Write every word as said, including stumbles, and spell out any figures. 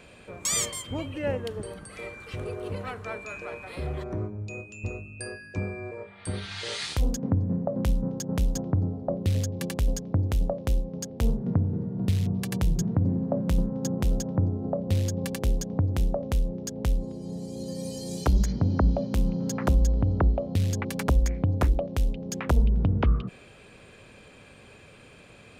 फूक दिया है लोगों